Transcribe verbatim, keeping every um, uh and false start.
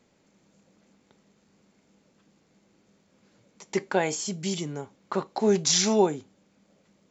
ты такая сибирина какой джой